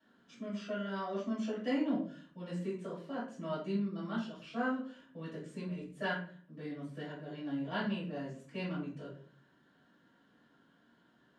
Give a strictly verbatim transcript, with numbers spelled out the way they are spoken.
ראש ממשלה, ראש ממשלתנו ונשיא צרפת נועדים ממש עכשיו ומטכסים עצה בנושא הגרעין האיראני וההסכם המתרחש.